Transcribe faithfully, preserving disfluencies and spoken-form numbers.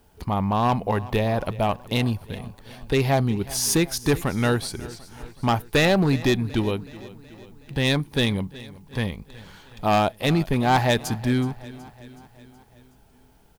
my mom or dad about anything. They had me with six different nurses. My family didn't do a damn thing. A thing. Uh, anything I had to do,